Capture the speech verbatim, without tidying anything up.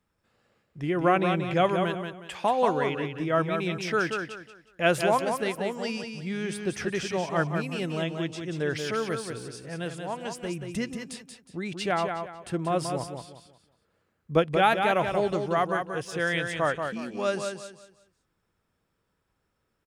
The Iranian, the Iranian government, government tolerated, tolerated the Armenian, the Armenian church, church as, as long as they, they only used the traditional Armenian language in their services, and as long as they didn't reach out to Muslims. But God got a hold of Robert Assarian's heart. He was